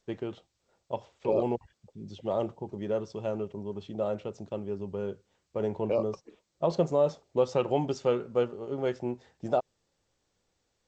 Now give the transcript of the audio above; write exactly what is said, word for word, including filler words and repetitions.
entwickelt. Auch für ja. Ono, sich mal angucke, wie der das so handelt und so, dass ich ihn da einschätzen kann, wie er so bei, bei den Kunden ja. ist. Aber ist ganz nice. Läufst halt rum, bist bei, bei irgendwelchen, die sind